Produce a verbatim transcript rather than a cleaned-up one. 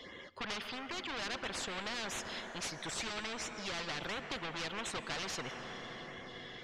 Con el fin de ayudar a personas, instituciones y a la red de gobiernos locales en